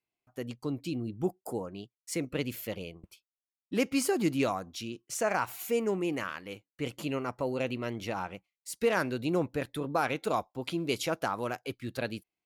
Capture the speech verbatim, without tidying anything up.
di continui bocconi sempre differenti. L'episodio di oggi sarà fenomenale per chi non ha paura di mangiare, sperando di non perturbare troppo chi invece a tavola è più tradizionale.